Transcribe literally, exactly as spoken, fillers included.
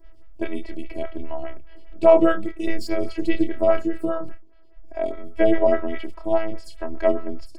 that need to be kept in mind. Dahlberg is a strategic advisory firm, a very wide range of clients, from governments